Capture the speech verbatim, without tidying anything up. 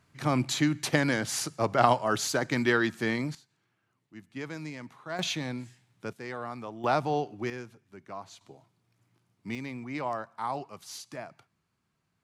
become too tennis about our secondary things. We've given the impression that they are on the level with the gospel, meaning we are out of step